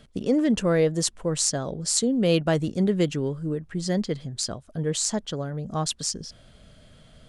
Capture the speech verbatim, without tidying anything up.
The inventory of this poor cell was soon made by the individual who had presented himself under such alarming auspices.